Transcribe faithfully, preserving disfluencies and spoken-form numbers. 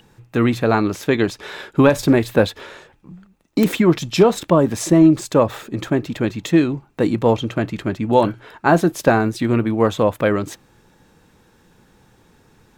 the retail analyst figures, who estimate that if you were to just buy the same stuff in twenty twenty-two that you bought in twenty twenty-one, as it stands, you're going to be worse off by around